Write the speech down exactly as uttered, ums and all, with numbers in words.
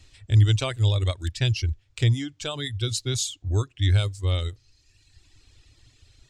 And you've been talking a lot about retention. Can you tell me, does this work? Do you have... Uh...